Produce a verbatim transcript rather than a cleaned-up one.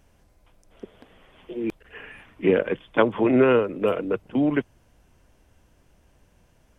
Ja, et samfundet naturligt